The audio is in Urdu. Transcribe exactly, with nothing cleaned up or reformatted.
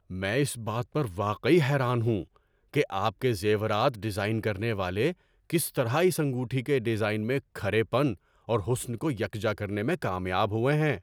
میں اس بات پر واقعی حیران ہوں کہ آپ کے زیورات ڈیزائن کرنے والے کس طرح اس انگوٹھی کے ڈیزائن میں کھرے پن اور حسن کو یکجا کرنے میں کامیاب ہوئے ہیں۔